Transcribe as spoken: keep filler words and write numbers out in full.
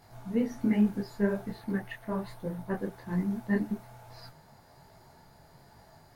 This made the service much faster at the time than it is.